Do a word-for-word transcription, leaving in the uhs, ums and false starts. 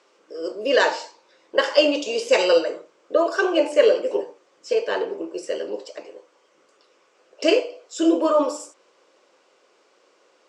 village ndax ay nit yu sellal lañ donc xam ngeen sellal gis nga seytaane bëggul kuy sellal mu ci àddina te suñu boroom